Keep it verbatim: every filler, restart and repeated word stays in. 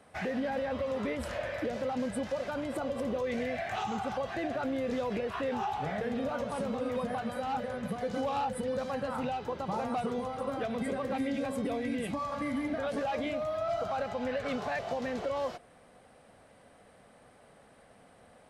Denny Haryanto Lubis yang telah mensupport kami sampai sejauh ini, mensupport tim kami Riau Blaze Team, dan juga kepada Bang Iwan Pansa, Ketua Pemuda Pancasila Kota Pekanbaru yang mensupport kami hingga sejauh ini. Terlebih lagi kepada pemilik Impact, Komentro,